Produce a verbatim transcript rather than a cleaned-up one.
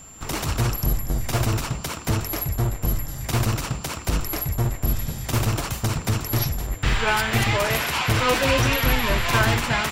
Run for it. Oh baby, when the time comes.